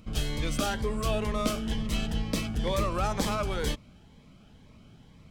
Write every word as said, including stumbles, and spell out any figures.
just like a roadrunner going around the highway.